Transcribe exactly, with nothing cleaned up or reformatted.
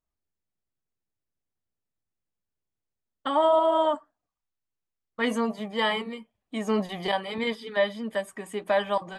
Oh! Ouais, ils ont dû bien aimer. Ils ont dû bien aimer, j'imagine, parce que c'est pas le genre de